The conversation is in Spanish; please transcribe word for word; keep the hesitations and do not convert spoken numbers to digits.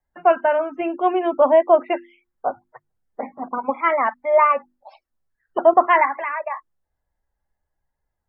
Faltaron cinco minutos de cocción. Vamos a la playa. Vamos a la playa.